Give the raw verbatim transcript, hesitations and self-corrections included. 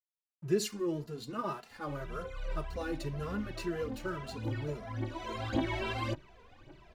This rule does not, however, apply to non-material terms of the will.